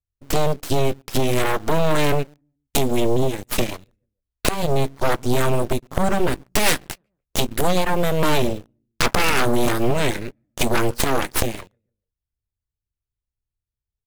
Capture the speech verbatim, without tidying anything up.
gin tye pyerabongwen i wi mia acel. Ka eni koth yamo pi kuro matek i gwero me mail apar wiye angwen i wang cawa acel.